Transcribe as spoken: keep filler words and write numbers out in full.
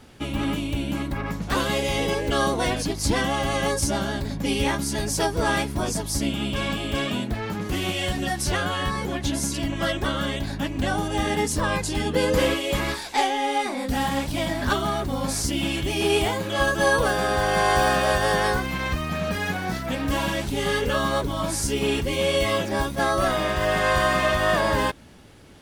I didn't know where to turn, son. The absence of life was obscene. The end of time were just in my mind. I know that it's hard to believe, and I can almost see the end of the world. And I can almost see the end of the world.